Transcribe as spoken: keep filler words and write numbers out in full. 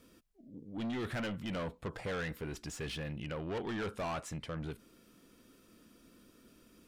when you were kind of, you know, preparing for this decision, you know, what were your thoughts in terms of